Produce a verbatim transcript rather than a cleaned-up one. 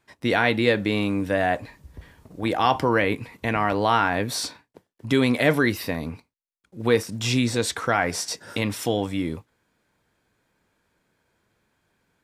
The idea being that we operate in our lives doing everything with Jesus Christ in full view.